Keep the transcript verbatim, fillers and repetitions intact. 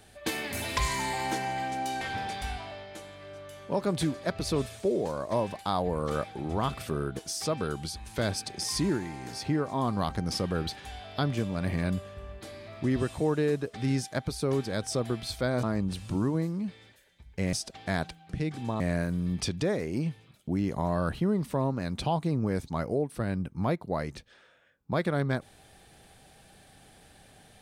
Welcome to episode four of our Rockford Suburbs Fest series here on Rockin' the Suburbs. I'm Jim Lenahan. We recorded these episodes at Suburbs Fest, Mines Brewing, and at Pigmont. And today we are hearing from and talking with my old friend Mike White. Mike and I met